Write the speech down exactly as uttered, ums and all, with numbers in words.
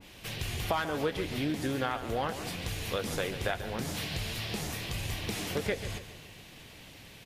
Find a widget you do not want. Let's say that one. Okay.